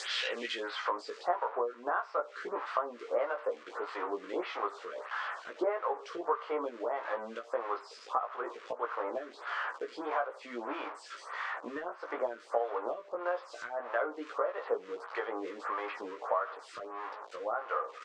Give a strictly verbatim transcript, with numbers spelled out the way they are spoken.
images from September where NASA couldn't find anything because the illumination was correct. Again, October came and went and nothing was publicly announced, but he had a few leads. NASA began following up on this, and now they credit him with giving the information required to find the lander.